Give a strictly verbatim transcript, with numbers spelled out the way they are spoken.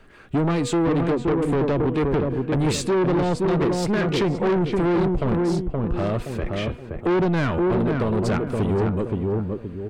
Your mate's already got booked for a double dipper, and you steal the last nugget, snatching all three points. Perfection. Order now on the McDonald's app for your